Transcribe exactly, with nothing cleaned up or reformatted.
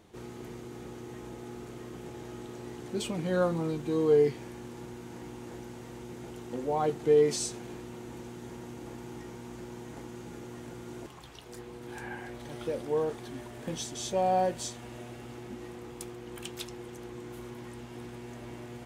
This one here, I'm going to do a, a wide base. Got that worked. Pinch the sides.